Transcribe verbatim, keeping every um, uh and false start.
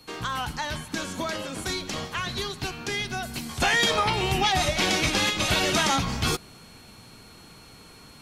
I'll ask this question, see, I used to be the same old way.